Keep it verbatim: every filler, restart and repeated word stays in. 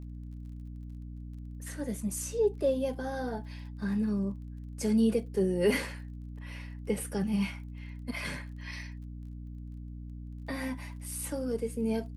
そうですね、強いて言えば、あの、ジョニー・デップですかね。ああ、そうですね。